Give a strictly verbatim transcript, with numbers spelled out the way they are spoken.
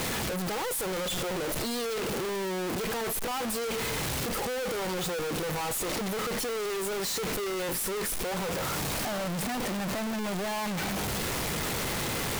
вдалася, на ваш погляд, і яка справді підходила, можливо, для вас, яку б ви хотіли залишити в своїх спогадах? Ви знаєте, напевно, я